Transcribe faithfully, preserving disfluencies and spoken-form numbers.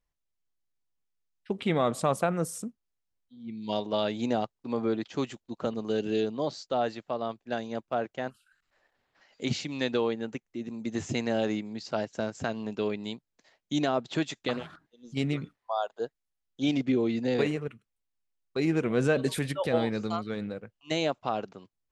Çok iyiyim abi. Sağ ol. Sen nasılsın? İyiyim vallahi yine aklıma böyle çocukluk anıları, nostalji falan filan yaparken eşimle de oynadık dedim bir de seni arayayım müsaitsen senle de oynayayım. Yine abi çocukken Ah, oynadığımız bir oyun yeni vardı. Yeni bir oyun evet. bayılırım. Bayılırım. Özellikle Yanımda çocukken oynadığımız olsan oyunları. ne yapardın?